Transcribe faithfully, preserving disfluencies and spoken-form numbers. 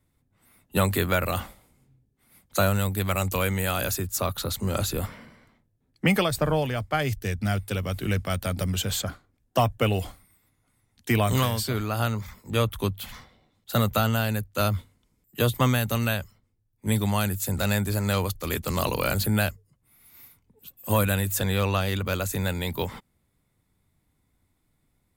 jonkin verran, tai on jonkin verran toimijaa ja sitten Saksassa myös jo. Minkälaista roolia päihteet näyttelevät ylipäätään tämmöisessä tappelutilanteessa? No kyllähän jotkut, sanotaan näin, että jos mä menen tonne, niin kuin mainitsin, tämän entisen Neuvostoliiton alueen, sinne hoidan itseni jollain ilveellä sinne niin kuin